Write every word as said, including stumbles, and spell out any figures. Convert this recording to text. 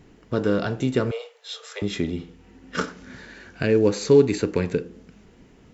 but the aunty tell me finish already I was so disappointed